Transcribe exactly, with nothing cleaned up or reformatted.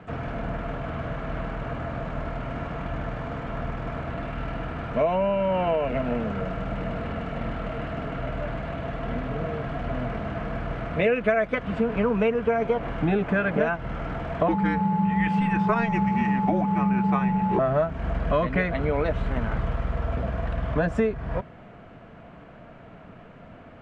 Oh, kamu. Milk can I get? You know, milk can I get? Milk can I get? Yeah. Okay. You can see the sign if you get both on the sign. Uh huh. Okay. And, and your left hand. Merci.